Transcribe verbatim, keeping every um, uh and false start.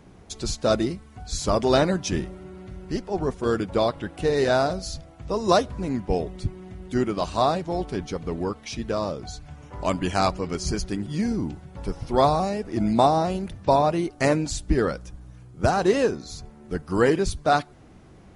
to study subtle energy. People refer to Doctor K as the lightning bolt due to the high voltage of the work she does on behalf of assisting you to thrive in mind, body, and spirit. That is the greatest back